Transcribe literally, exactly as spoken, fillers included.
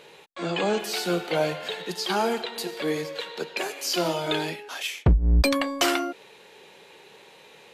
My world's so bright, it's hard to breathe, but that's alright. Hush.